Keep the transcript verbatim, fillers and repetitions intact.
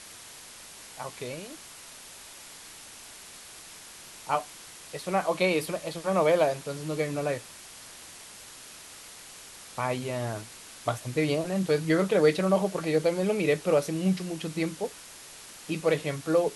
Ok. Ah, es una, ok, es una, es una novela, entonces no Game No Life. Vaya, bastante bien. Entonces yo creo que le voy a echar un ojo porque yo también lo miré, pero hace mucho, mucho tiempo. Y por ejemplo,